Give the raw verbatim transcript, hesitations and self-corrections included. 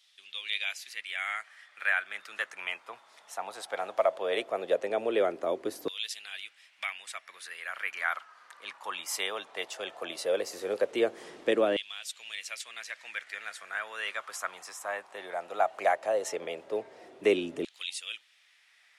Un doble gasto y sería realmente un detrimento. Estamos esperando para poder, y cuando ya tengamos levantado pues todo el escenario, vamos a proceder a arreglar el coliseo, el techo del coliseo de la institución educativa, pero además, como en esa zona se ha convertido en la zona de bodega, pues también se está deteriorando la placa de cemento del, del coliseo del